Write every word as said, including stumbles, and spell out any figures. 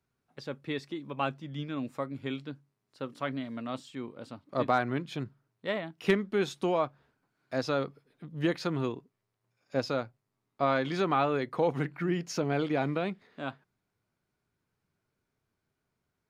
Altså P S G, hvor meget de ligner nogle fucking helte. Så betragtning af, man også jo... Altså, og det... Bayern München. Ja, ja. Kæmpe stor altså, virksomhed. Altså, og lige så meget corporate greed som alle de andre, ikke? Ja.